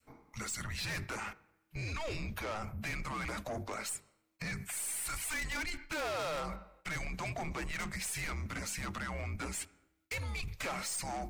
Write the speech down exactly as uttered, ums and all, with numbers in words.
La servilleta. Nunca dentro de las copas. Eh, señorita, preguntó un compañero que siempre hacía preguntas. En mi caso,